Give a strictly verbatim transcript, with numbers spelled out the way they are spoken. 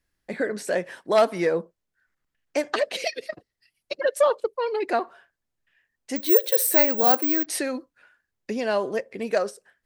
I heard him say, love you. And I came in, he gets off the phone and I go, did you just say love you to, you know, and he goes,